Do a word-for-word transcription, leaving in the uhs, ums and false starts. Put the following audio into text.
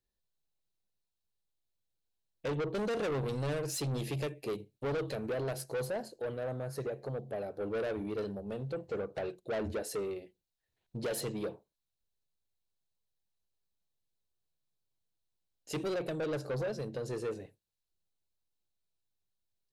¿El botón de rebobinar significa que puedo cambiar las cosas o nada más sería como para volver a vivir el momento, pero tal cual ya se, ya se dio? ¿Sí podría cambiar las cosas? Entonces ese.